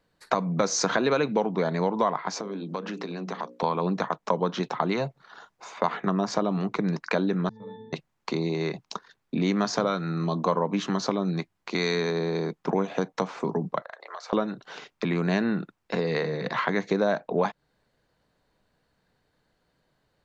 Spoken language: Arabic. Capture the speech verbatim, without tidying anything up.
طب بس خلي بالك برضو، يعني برضو على حسب البادجت اللي انت حاطاه. لو انت حاطاه بادجت عالية، فاحنا مثلا ممكن نتكلم مثلا انك إيه، ليه مثلا ما تجربيش مثلا انك إيه، تروحي حتة في اوروبا، يعني مثلا اليونان. إيه، حاجة كده